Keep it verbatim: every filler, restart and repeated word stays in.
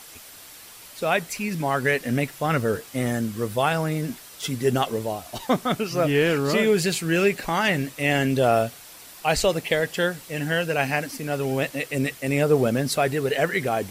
So I'd tease Margaret and make fun of her, and reviling, she did not revile. So yeah, right. She was just really kind, and uh, I saw the character in her that I hadn't seen other in any other women. So I did what every guy